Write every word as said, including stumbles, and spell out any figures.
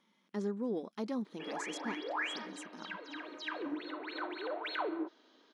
As a rule, I don't think I suspect, said Isabel.